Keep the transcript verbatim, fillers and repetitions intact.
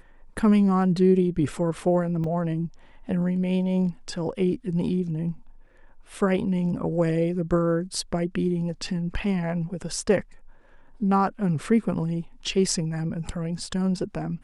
coming on duty before four in the morning and remaining till eight in the evening, frightening away the birds by beating a tin pan with a stick, not unfrequently chasing them and throwing stones at them.